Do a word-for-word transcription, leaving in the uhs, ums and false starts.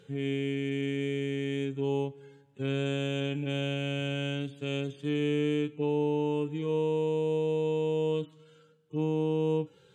sido, te necesito, Dios, tu